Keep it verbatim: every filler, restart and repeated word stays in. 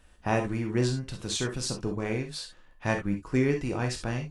Had we risen to the surface of the waves? Had we cleared the ice bank?